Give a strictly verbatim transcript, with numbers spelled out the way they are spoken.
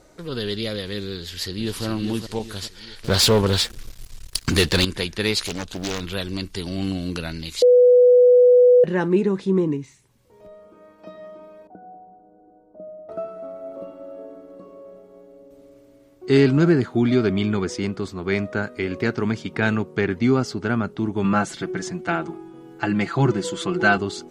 Algo debería de haber sucedido, fueron muy pocas las obras de treinta y tres que no tuvieron realmente un, un gran éxito. Ramiro Jiménez. El nueve de julio de mil novecientos noventa, el teatro mexicano perdió a su dramaturgo más representado, al mejor de sus soldados,